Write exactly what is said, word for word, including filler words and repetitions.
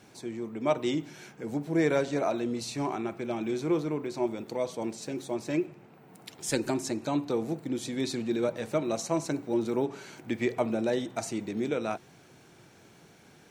Ce jour de mardi, vous pourrez réagir à l'émission en appelant le zéro zéro deux cent vingt-trois soixante-cinq soixante-cinq cinquante cinquante. Vous qui nous suivez sur Djeliba F M, la cent cinq point zéro depuis Amdalaï à C deux mille. La